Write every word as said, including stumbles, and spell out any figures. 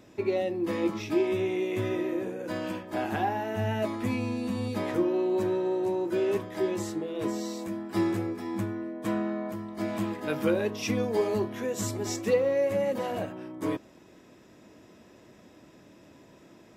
Again next year, a happy COVID Christmas, a virtual Christmas dinner.